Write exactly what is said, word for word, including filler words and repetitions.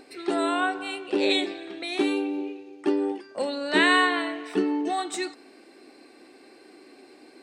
longing in me. Oh, life, won't you